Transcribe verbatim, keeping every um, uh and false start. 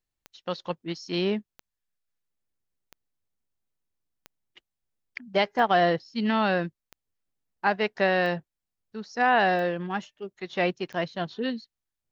Je pense qu'on peut essayer. D'accord. Euh, sinon, euh, avec euh, tout ça, euh, moi, je trouve que tu as été très chanceuse